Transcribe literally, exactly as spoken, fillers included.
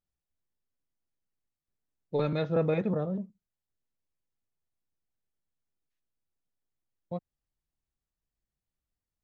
U M R Surabaya itu berapa sih?